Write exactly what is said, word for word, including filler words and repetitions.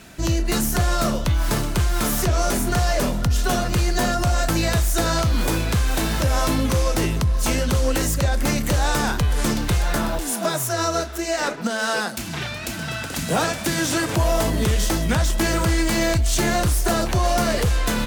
Не писал, все знаю, что виноват я сам. Там годы тянулись как века, спасала ты одна. А ты же помнишь наш первый вечер с тобой?